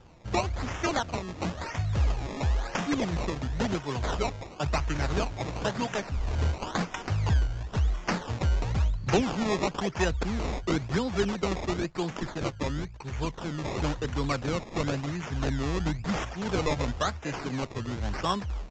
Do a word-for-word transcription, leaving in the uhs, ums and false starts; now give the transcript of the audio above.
Tant qu'il fait la qualité. Une émission de bénévolentia en partenariat avec Radio Campus. Bonjour à toutes et à tous et bienvenue dans ce L'école qui fait la politique, votre émission hebdomadaire qui analyse les mots, le discours et leur impact sur notre vivre ensemble.